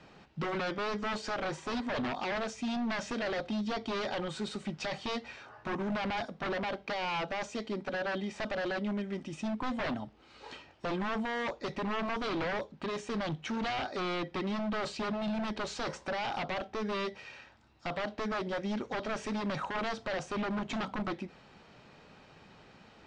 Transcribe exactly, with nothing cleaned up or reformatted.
W dos R seis, bueno, ahora sí nace la Latilla, que anunció su fichaje por, una, por la marca Dacia, que entrará lisa para el año dos mil veinticinco. Y bueno, el nuevo, este nuevo modelo crece en anchura, eh, teniendo cien milímetros extra, aparte de, aparte de añadir otra serie de mejoras para hacerlo mucho más competitivo.